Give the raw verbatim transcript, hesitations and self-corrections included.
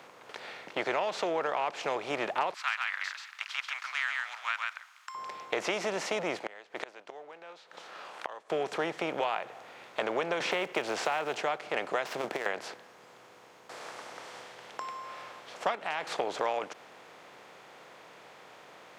You can also order optional heated outside mirrors to keep them clear in cold weather. It's easy to see these mirrors because the door windows are a full three feet wide, and the window shape gives the side of the truck an aggressive appearance. Front axles are all